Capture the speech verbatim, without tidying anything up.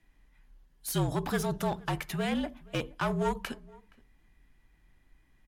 Son représentant actuel est Awok.